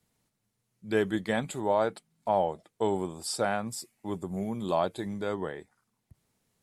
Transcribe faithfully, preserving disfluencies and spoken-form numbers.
They began to ride out over the sands with the moon lighting their way.